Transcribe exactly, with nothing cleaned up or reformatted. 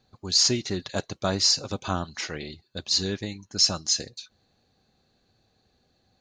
was seated at the base of a palm tree observing the sunset.